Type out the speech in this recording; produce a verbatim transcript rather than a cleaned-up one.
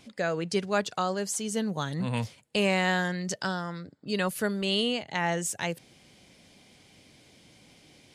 go. We did watch all of season one. Mm-hmm. And, um, you know, for me, as I've